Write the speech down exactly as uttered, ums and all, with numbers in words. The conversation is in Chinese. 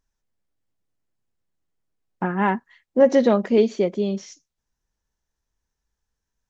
啊，那这种可以写进是